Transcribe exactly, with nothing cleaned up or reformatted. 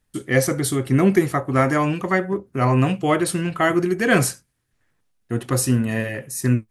Essa pessoa que não tem faculdade, ela nunca vai, ela não pode assumir um cargo de liderança. Então, tipo assim, é, se